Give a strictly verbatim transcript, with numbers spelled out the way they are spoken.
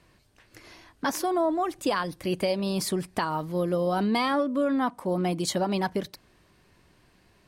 Ma sono molti altri temi sul tavolo. A Melbourne, come dicevamo in apertura,